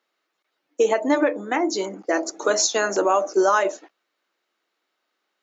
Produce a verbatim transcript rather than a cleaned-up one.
He had never imagined that questions about life